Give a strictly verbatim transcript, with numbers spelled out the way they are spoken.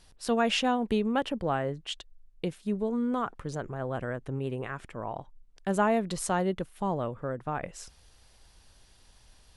So I shall be much obliged if you will not present my letter at the meeting after all, as I have decided to follow her advice.